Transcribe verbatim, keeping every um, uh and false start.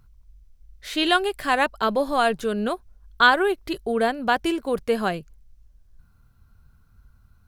শিলংয়ে খারাপ আবহাওয়ার জন্য আরও একটি উড়ান বাতিল করতে হয়।